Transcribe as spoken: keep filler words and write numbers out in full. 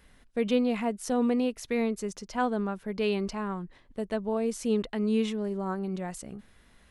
Virginia had so many experiences to tell them of her day in town that the boys seemed unusually long in dressing.